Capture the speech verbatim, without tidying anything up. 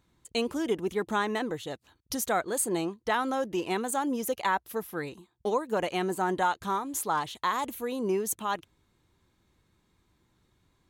Included with your Prime membership. To start listening, download the Amazon Music app for free or go to amazon.com slash ad-free news podcast.